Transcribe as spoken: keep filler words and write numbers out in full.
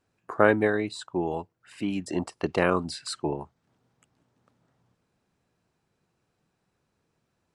Primary School feeds into the Downs School.